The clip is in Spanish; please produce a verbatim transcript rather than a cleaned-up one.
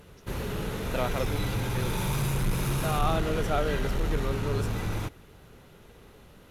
Trabajar de un... No, no lo sabe, es porque no, no lo sabe.